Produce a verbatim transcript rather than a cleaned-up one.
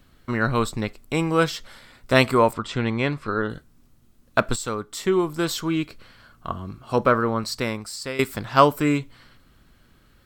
I'm your host, Nick English. Thank you all for tuning in for episode two of this week. Um, hope everyone's staying safe and healthy.